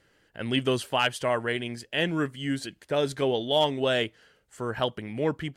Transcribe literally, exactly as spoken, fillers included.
and leave those five-star ratings and reviews. It does go a long way for helping more people